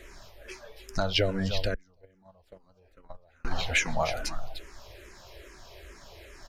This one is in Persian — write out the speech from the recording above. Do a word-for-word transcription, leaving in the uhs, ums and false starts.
در جامعه‌ای که تجربه ما را فاقد اعتبار و اهمیت بشمارد.